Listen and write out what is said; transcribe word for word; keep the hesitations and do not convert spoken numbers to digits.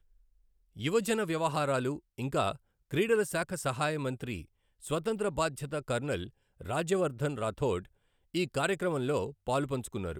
యువజన వ్యవహారాలు, ఇంకా క్రీడల శాఖ సహాయ మంత్రి స్వతంత్ర బాధ్యత కర్నల్ రాజ్యవర్ధన్ రాఠౌడ్ ఈ కార్యక్రమంలో పాలుపంచుకున్నారు.